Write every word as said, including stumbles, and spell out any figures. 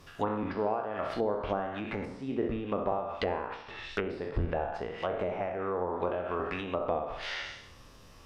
When you draw it in a floor plan, you can see the beam above dashed. Basically, that's it, like a header or whatever, a beam above.